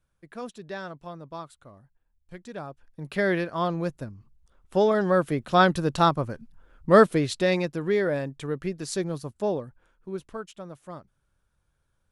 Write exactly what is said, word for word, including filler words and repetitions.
They coasted down upon the boxcar, picked it up, and carried it on with them. Fuller and Murphy climbed to the top of it, Murphy staying at the rear end to repeat the signals of Fuller, who was perched on the front.